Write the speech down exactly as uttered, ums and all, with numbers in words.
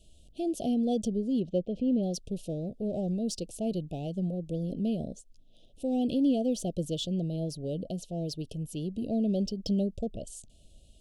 Hence I am led to believe that the females prefer or are most excited by the more brilliant males, for on any other supposition the males would, as far as we can see, be ornamented to no purpose.